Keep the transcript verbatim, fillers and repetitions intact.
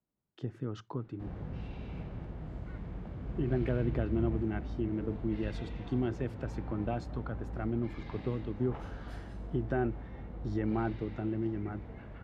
και θεοσκότεινη. Ήταν καταδικασμένο από την αρχή, με το που η διασωστική μας έφτασε κοντά στο κατεστραμμένο φουσκωτό, το οποίο ήταν γεμάτο. Όταν λέμε γεμάτο,